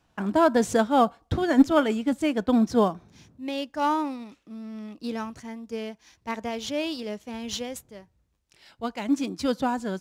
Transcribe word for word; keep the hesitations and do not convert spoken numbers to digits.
想到的時候，突然做了一個這個動作。Mais quand um, il est en train de partager, il fait un geste. 我趕緊就抓着